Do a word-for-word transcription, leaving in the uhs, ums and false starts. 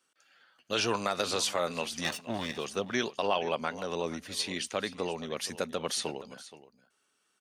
Les jornades es faran els dies u i dos d'abril a l'Aula Magna de l'Edifici Històric de la Universitat de Barcelona.